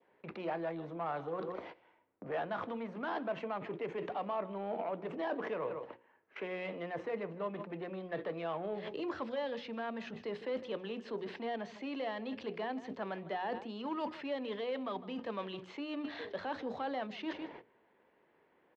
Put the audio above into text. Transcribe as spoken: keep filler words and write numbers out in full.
איתי על היוזמה הזאת, ואנחנו מזמן ברשימה המשותפת אמרנו, עוד לפני הבחירות, שננסה לבלום את בנימין נתניהו. אם חברי הרשימה המשותפת ימליצו בפני הנשיא להעניק לגנץ את המנדט, יהיו לו כפי הנראה מרבית הממליצים, וכך יוכל להמשיך